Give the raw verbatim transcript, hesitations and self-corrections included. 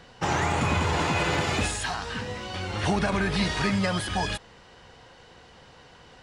さあ フォーダブリューディー プレミアムスポーツ